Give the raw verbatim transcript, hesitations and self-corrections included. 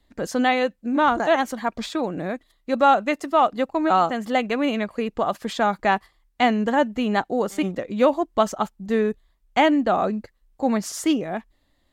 Så när jag möter Nej. en sån här person nu, jag bara, vet du vad, jag kommer ja. inte ens lägga min energi på att försöka ändra dina åsikter. Mm. Jag hoppas att du en dag kommer se